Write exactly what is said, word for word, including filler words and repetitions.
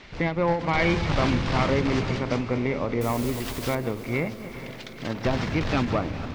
यहाँ पे वो भाई खत्म, सारे मिलकर खत्म कर लिए और ये राउंड भी जीत चुका है, जो कि जांजगीर कैंप वाले।